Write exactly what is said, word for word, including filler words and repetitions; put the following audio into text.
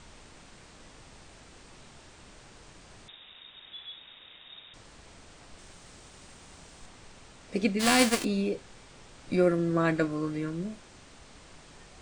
Peki Dilay da iyi yorumlarda bulunuyor mu?